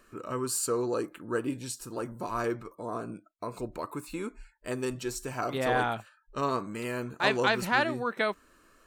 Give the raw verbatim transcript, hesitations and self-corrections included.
I was so like ready just to like vibe on Uncle Buck with you, and then just to have yeah. to like, oh man, I I've, love I've this had movie. It work out